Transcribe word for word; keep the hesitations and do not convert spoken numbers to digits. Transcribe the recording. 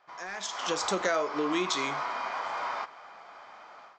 Ash just took out Luigi.